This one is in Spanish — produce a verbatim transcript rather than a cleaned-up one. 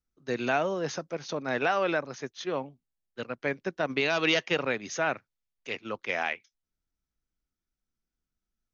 del lado de esa persona, del lado de la recepción, de repente también habría que revisar qué es lo que hay.